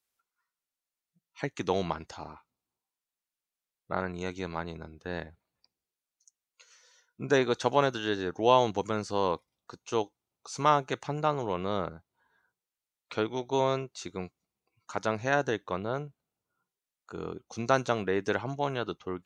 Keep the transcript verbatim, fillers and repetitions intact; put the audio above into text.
할 게 너무 많다 라는 이야기가 많이 있는데, 근데 이거 저번에도 이제 로아원 보면서 그쪽 스마트의 판단으로는 결국은 지금 가장 해야 될 거는 그 군단장 레이드를 한 번이라도 돌